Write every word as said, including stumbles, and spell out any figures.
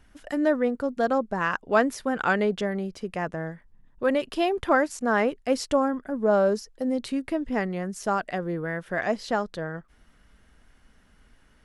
and the wrinkled little bat once went on a journey together. When it came towards night, a storm arose, and the two companions sought everywhere for a shelter.